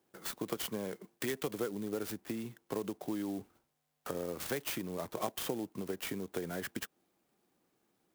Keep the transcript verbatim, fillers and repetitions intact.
skutočne tieto dve univerzity produkujú väčšinu, a to absolútnu väčšinu tej najšpičkovejšej